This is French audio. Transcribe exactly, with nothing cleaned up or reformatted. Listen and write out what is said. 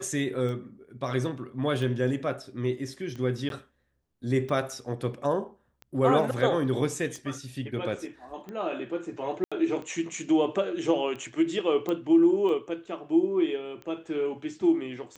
C'est, euh, par exemple, moi j'aime bien les pâtes, mais est-ce que je dois dire les pâtes en top un ou Ah alors non, vraiment une recette les pâtes, spécifique les de pâtes, c'est pâtes? pas un plat. Les pâtes, c'est pas un plat. Genre, tu, tu dois pas. Genre, tu peux dire euh, pâte bolo, euh, pâte carbo et euh, pâte euh, au pesto, mais genre,